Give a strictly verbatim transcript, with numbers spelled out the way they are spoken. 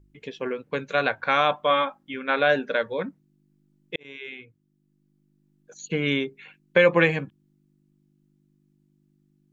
y que solo encuentra la capa y un ala del dragón. Eh, sí, pero por ejemplo,